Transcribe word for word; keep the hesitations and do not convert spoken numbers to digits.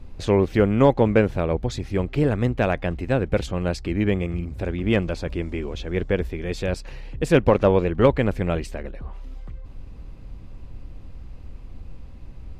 Solución no convence a la oposición, que lamenta la cantidad de personas que viven en infraviviendas aquí en Vigo. Xavier Pérez Iglesias es el portavoz del Bloque Nacionalista Galego.